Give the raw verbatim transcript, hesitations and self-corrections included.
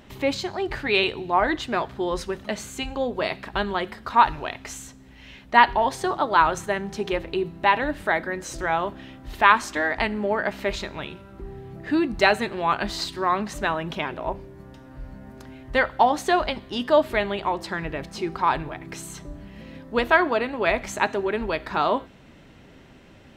efficiently create large melt pools with a single wick, unlike cotton wicks. That also allows them to give a better fragrance throw faster and more efficiently. Who doesn't want a strong smelling candle? They're also an eco-friendly alternative to cotton wicks. With our wooden wicks at the Wooden Wick Co.,